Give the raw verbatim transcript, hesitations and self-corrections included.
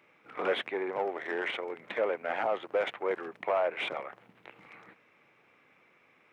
Let's get him over here so we can tell him. Now, how's the best way to reply to Seller?